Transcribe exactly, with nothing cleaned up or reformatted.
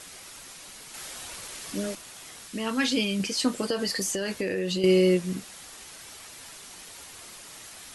Ouais. Mais alors moi j'ai une question pour toi parce que c'est vrai que j'ai